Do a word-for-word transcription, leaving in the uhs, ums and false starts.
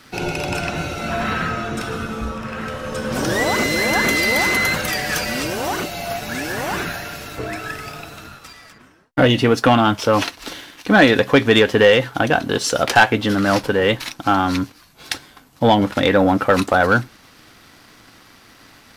Alright YouTube, what's going on? So, come out here with a quick video today. I got this uh, package in the mail today, um, along with my eight oh one carbon fiber.